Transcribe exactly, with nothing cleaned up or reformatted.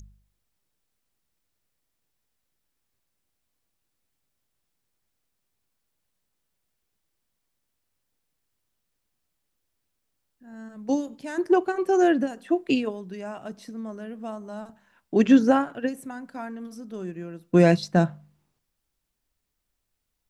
Ha, bu kent lokantaları da çok iyi oldu ya açılmaları valla. Ucuza resmen karnımızı doyuruyoruz bu yaşta.